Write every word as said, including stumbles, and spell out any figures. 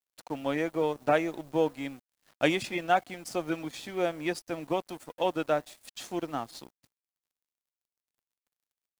mojego daję ubogim, a jeśli na kim, co wymusiłem, jestem gotów oddać w czwórnasób.